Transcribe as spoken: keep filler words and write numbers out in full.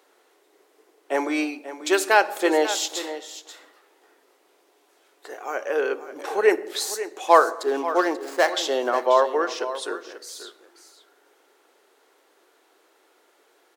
And we, and we just got finished, just got finished an uh, important, important part, an important, important section of our worship, of our worship service. service.